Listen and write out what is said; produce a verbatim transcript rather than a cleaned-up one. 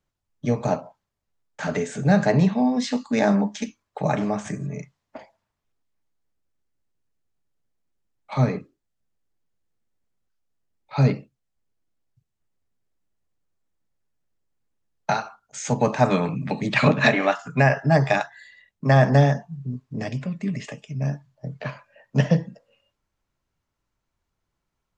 良かったです。なんか日本食屋も結構ありますよね。はい。はい。あ、そこ多分僕行ったことあります。な、なんか、な、な、何島って言うんでしたっけな、なんか、な、